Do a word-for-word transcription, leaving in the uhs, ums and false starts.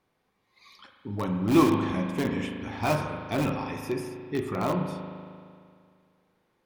When Luke had finished the hazard analysis, he frowned.